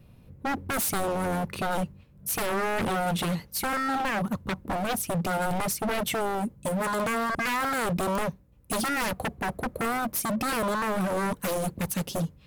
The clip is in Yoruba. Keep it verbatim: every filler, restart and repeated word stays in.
nípasẹ̀ ìmọ̀ràn kiri ti àwọn èròjà tí ó nílò àpapọ̀ láti dènà ìlọsíwájú ìwúnilọ́wọ́ lórílẹ̀-èdè náà. èyí ni àkópọ̀ kúkúrú ti díẹ̀ nínú àwọn àyè pàtàkì